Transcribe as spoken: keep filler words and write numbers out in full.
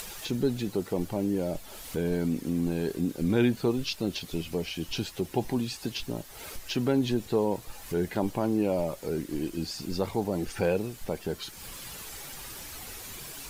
Czy będzie to kampania merytoryczna, czy też właśnie czysto populistyczna, czy będzie to kampania zachowań fair, tak jak